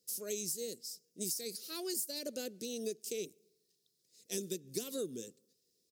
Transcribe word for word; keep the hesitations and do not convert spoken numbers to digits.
phrase is. And you say, how is that about being a king? And the government